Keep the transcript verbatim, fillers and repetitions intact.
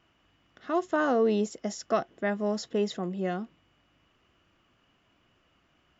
how far away is Ascott Raffles Place from here